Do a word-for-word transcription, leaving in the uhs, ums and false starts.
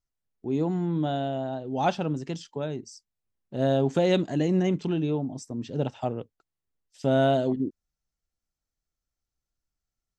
ويوم آه وعشرة ما ذاكرش كويس. آه وفي ايام الاقيني نايم طول اليوم اصلا مش قادر اتحرك. ف